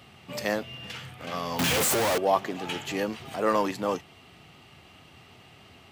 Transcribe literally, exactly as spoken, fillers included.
tent um, before I walk into the gym. I don't always know